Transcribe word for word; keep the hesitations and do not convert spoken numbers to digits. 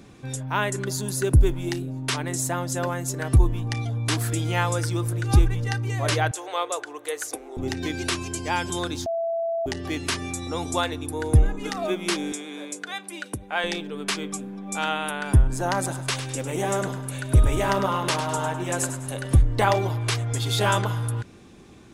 I the missus a baby, and it sounds a once in a bobby. Who free hours you free baby. Or you are too much about guessing with baby. Ya know this with baby. No one anymore with baby. I ain't no baby. Ah, Zaza, Yamayama, Yamayama, Diasa, Dawa, Mishama.